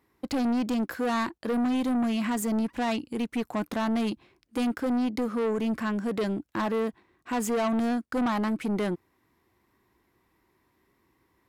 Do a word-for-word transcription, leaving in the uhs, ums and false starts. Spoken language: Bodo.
मेथाइनि देंखोआ रोमै रोमै हाजोनिफ्राय रिफिखत्रानै देंखोनि दोहौ रिंखां होदों आरो हाजोआवनो गोमानांफिनदों।